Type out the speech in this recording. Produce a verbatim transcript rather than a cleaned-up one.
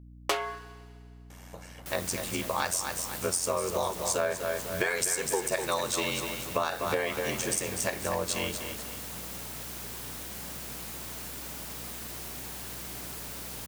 and to keep ice for so long. So very simple technology, but very interesting technology.